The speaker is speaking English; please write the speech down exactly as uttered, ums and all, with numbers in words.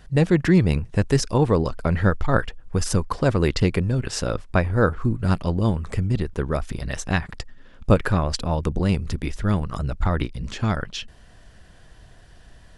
never dreaming that this overlook on her part was so cleverly taken notice of by her who not alone committed the ruffianous act, but caused all the blame to be thrown on the party in charge.